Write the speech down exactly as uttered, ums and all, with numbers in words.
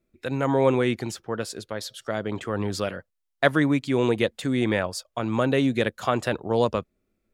The number one way you can support us is by subscribing to our newsletter. Every week, you only get two emails. On Monday, you get a content roll-up of